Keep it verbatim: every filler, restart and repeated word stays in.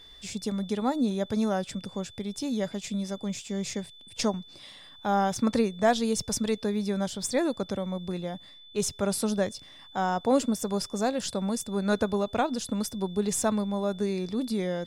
еще тему Германии. Я поняла, о чем ты хочешь перейти. Я хочу не закончить ее еще в, в чем. А, смотри, даже если посмотреть то видео наше в среду, в котором мы были, если порассуждать, а, помнишь, мы с тобой сказали, что мы с тобой, но это было правда, что мы с тобой были самые молодые люди